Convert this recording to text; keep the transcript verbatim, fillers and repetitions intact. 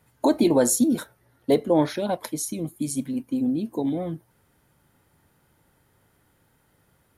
Côté loisirs, les plongeurs apprécient une visibilité unique au monde.